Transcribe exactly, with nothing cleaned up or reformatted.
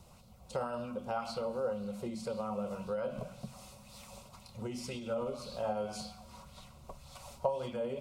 term, the Passover and the Feast of Unleavened Bread. We see those as holy days